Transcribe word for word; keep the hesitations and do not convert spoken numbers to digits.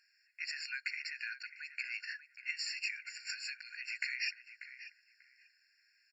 It is located at the Wingate Institute for Physical Education.